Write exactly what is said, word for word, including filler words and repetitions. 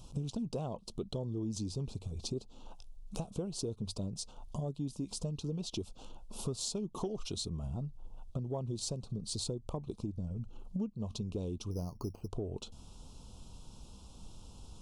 There is no doubt but Don Luisi is implicated. That very circumstance argues the extent of the mischief, for so cautious a man, and one whose sentiments are so publicly known, would not engage without good support.